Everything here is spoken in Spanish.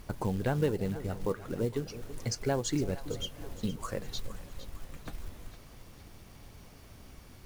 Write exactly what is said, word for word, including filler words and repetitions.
con gran reverencia por plebeyos, esclavos y libertos, y mujeres.